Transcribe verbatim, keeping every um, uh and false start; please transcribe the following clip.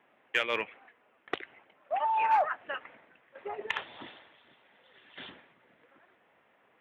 يلا روح.